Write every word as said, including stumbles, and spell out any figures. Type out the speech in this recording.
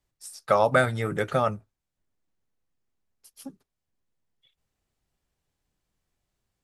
Có bao nhiêu đứa con?